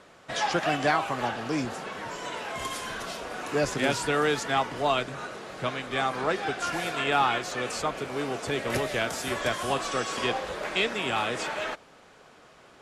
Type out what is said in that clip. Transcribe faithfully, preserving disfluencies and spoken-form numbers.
It's trickling down from it, I believe. Yes, it yes is. There is now blood coming down right between the eyes, so it's something we will take a look at, see if that blood starts to get in the eyes.